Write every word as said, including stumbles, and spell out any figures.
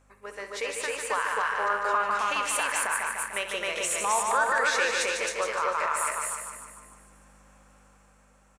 with adjacent flat or concave sides, making a small burger shape look obvious.